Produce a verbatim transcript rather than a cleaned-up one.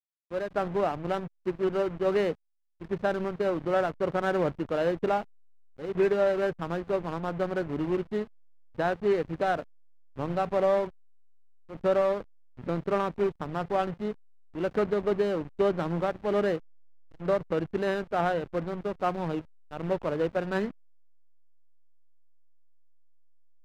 ପରେ ତାଙ୍କୁ ଆମ୍ବୁଲାନ୍ସ ଯୋଗେ ଚିକିତ୍ସା ନିମନ୍ତେ ଉଜ୍ଜଳା ଡାକ୍ତରଖାନାରେ ଭର୍ତ୍ତି କରାଯାଇଥିଲା। ଏହି ଭିଡ଼ିଓ ଏବେ ସାମାଜିକ ଗଣମାଧ୍ୟମରେ ଘୁରି ବୁଲୁଛି, ଯାହାକି ଏଠିକାର ଭଙ୍ଗାପର ଯନ୍ତ୍ରଣାକୁ ସାମ୍ନାକୁ ଆଣିଛି। ଉଲ୍ଲେଖଯୋଗ୍ୟ ଯେ ଉକ୍ତ ଜାମୁଘାଟ ପୋଲରେ ଟେଣ୍ଡର ସରିଥିଲେ ହେଁ ତାହା ଏପର୍ଯ୍ୟନ୍ତ କାମ ଆରମ୍ଭ କରାଯାଇପାରି ନାହିଁ।